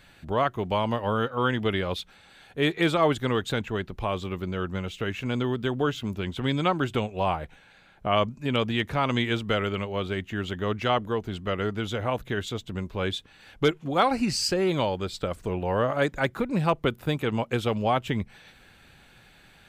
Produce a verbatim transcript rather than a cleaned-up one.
Barack Obama or, or anybody else is always going to accentuate the positive in their administration, and there were, there were some things. I mean, the numbers don't lie. Uh, you know, the economy is better than it was eight years ago. Job growth is better. There's a healthcare system in place. But while he's saying all this stuff, though, Laura, I, I couldn't help but think as I'm watching